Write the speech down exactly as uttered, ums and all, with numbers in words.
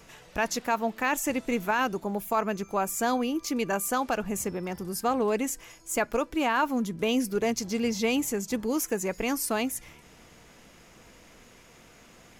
Praticavam cárcere privado como forma de coação e intimidação para o recebimento dos valores, se apropriavam de bens durante diligências de buscas e apreensões